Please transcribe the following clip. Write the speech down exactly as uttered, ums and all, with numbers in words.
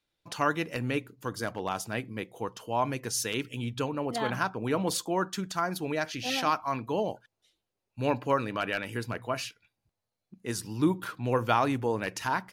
target and make, for example, last night, make Courtois make a save, and you don't know what's yeah. going to happen. We almost scored two times when we actually yeah. shot on goal. More importantly, Mariana, here's my question. Is Luke more valuable in attack